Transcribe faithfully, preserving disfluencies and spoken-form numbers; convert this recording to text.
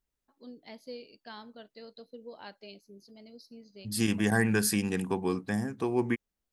उन ऐसे काम करते हो तो फिर वो आते हैं सीन्स, मैंने वो सीन्स देखे जी, हैं। बिहाइंड द सीन जिनको बोलते हैं, तो वो